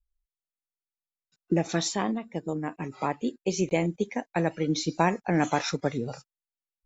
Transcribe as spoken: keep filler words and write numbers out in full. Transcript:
La façana que dóna al pati és idèntica a la principal en la part superior.